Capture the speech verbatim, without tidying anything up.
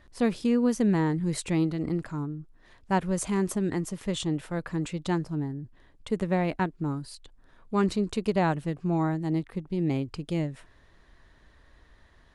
Sir Hugh was a man who strained an income that was handsome and sufficient for a country gentleman, to the very utmost, wanting to get out of it more than it could be made to give.